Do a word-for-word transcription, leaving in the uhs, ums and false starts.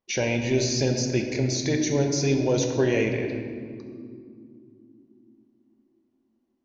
Changes since the constituency was created.